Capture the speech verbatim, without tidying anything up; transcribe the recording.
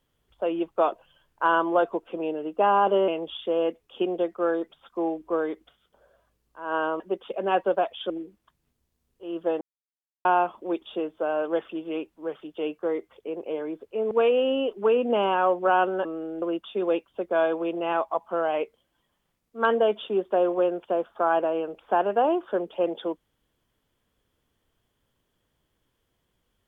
So you've got um, local community garden, shared kinder groups, school groups, um, and as of actually even uh, which is a refugee refugee group in Aireys. And we we now run, nearly two weeks ago, we now operate Monday, Tuesday, Wednesday, Friday and Saturday from ten till